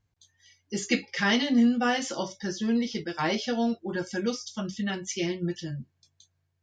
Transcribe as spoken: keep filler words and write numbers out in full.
Es gibt keinen Hinweis auf persönliche Bereicherung oder Verlust von finanziellen Mitteln.